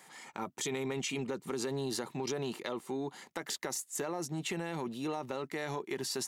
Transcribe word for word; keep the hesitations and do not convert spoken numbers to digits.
A při nejmenším dle tvrzení zachmuřených elfů takřka zcela zničeného díla velkého Irse